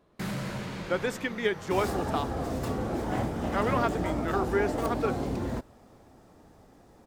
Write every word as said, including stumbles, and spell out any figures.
that this can be a joyful topic. Now, we don't have to be nervous. We don't have to